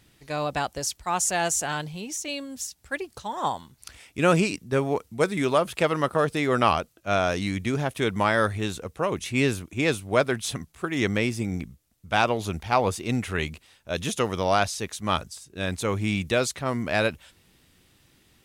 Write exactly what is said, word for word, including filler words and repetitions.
go about this process, and he seems pretty calm. You know, he the, whether you love Kevin McCarthy or not, uh, you do have to admire his approach. He is he has weathered some pretty amazing battles and palace intrigue uh, just over the last six months, and so he does come at it